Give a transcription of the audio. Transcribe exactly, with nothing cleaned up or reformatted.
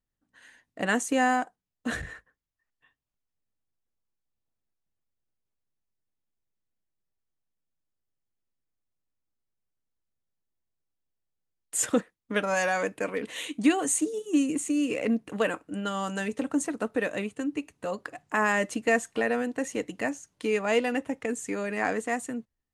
En Asia, soy verdaderamente horrible. Yo sí, sí, en- bueno, no, no he visto los conciertos, pero he visto en TikTok a chicas claramente asiáticas que bailan estas canciones, a veces hacen